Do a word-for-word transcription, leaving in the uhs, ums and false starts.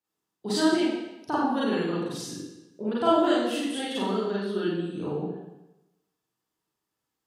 我相信大部分的人都不是。我们大部分人去追求那个分数的理由，